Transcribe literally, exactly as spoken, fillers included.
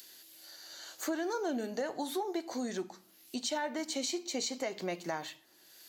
Fırının önünde uzun bir kuyruk, içeride çeşit çeşit ekmekler.